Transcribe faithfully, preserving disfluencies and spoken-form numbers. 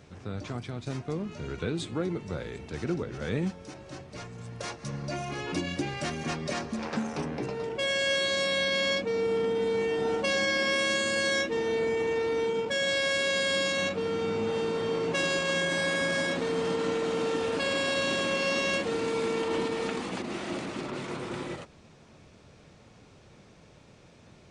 The cha-cha tempo, there it is, Ray McVeigh. Take it away, Ray.